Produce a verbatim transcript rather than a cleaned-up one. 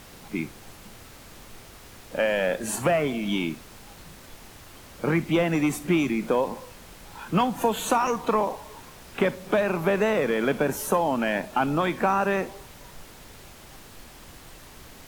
eh, svegli, ripieni di spirito, non fosse altro che per vedere le persone a noi care